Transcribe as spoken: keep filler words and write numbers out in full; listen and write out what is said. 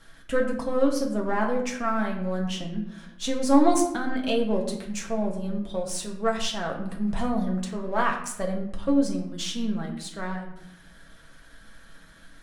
Toward the close of the rather trying luncheon, she was almost unable to control the impulse to rush out and compel him to relax that imposing machine-like stride.